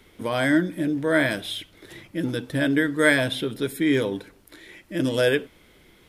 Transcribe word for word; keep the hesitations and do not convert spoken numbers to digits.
of iron and brass in the tender grass of the field, and let it